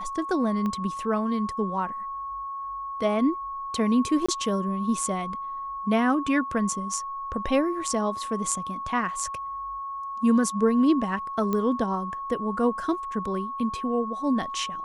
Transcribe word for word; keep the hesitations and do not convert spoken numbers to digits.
rest of the linen to be thrown into the water. Then, turning to his children, he said, "Now, dear princes, prepare yourselves for the second task. You must bring me back a little dog that will go comfortably into a walnut shell."